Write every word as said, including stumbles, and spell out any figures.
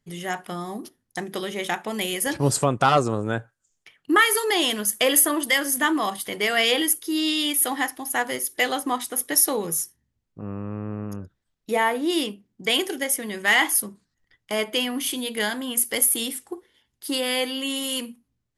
do Japão, da mitologia japonesa. Tipo uns fantasmas, né? Mais ou menos, eles são os deuses da morte, entendeu? É eles que são responsáveis pelas mortes das pessoas. Hum, E aí, dentro desse universo, é, tem um Shinigami em específico que ele